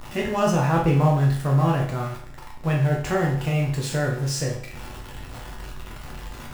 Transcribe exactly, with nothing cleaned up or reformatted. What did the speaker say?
It was a happy moment for Monica when her turn came to serve the sick.